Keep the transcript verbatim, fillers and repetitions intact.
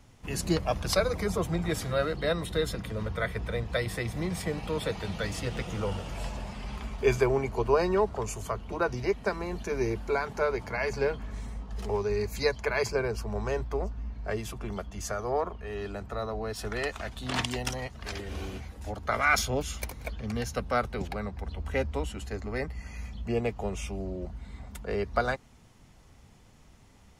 Es que a pesar de que es dos mil diecinueve, vean ustedes el kilometraje, treinta y seis mil ciento setenta y siete kilómetros. Es de único dueño, con su factura directamente de planta de Chrysler o de Fiat Chrysler en su momento. Ahí su climatizador, eh, la entrada U S B. Aquí viene el portavasos en esta parte, o bueno, portaobjetos, si ustedes lo ven. Viene con su eh, palanca.